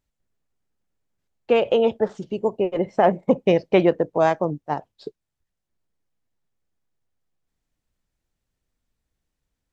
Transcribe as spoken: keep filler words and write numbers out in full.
¿Qué en específico quieres saber que yo te pueda contar?